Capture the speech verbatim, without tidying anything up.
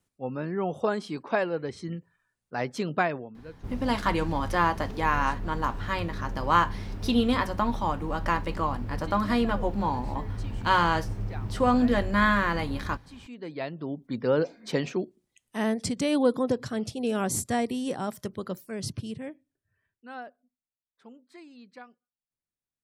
我们用欢喜快乐的心来敬拜我们的主。ไม่เป็นไรค่ะเดี๋ยวหมอจะจัดยานอนหลับให้นะคะแต่ว่าทีนี้เนี่ยอาจจะต้องขอดูอาการไปก่อนอาจจะต้องให้มาพบหมออ่าช่วงเดือนหน้าอะไรอย่างงี้ค่ะ继续的研读彼得前书 And today we're going to continue our study of the book of First Peter 那从这一章